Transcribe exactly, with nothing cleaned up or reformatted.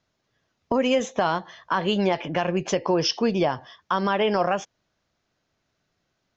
Hori ez da haginak garbitzeko eskuila, amaren orrazkera egiteko.